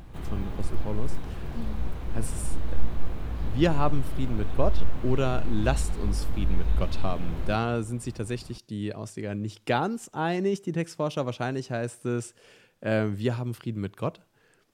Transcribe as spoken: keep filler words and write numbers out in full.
von Apostel Paulus. Mhm. Heißt es, wir haben Frieden mit Gott oder lasst uns Frieden mit Gott haben. Da sind sich tatsächlich die Ausleger nicht ganz einig, die Textforscher. Wahrscheinlich heißt es, äh, wir haben Frieden mit Gott.